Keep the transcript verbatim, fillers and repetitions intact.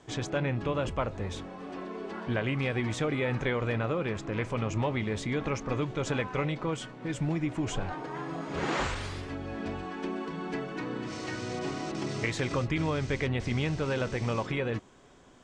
están en todas partes. La línea divisoria entre ordenadores, teléfonos móviles y otros productos electrónicos es muy difusa. Es el continuo empequeñecimiento de la tecnología del